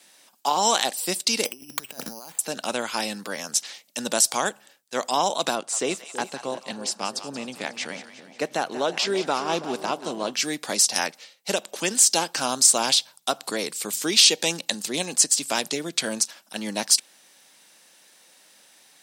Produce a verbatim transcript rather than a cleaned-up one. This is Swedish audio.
All at fifty to eighty percent less than other high-end brands. And the best part? They're all about safe, ethical, and responsible manufacturing. Get that luxury vibe without the luxury price tag. Hit up quince.com slash upgrade for free shipping and three sixty-five day returns on your next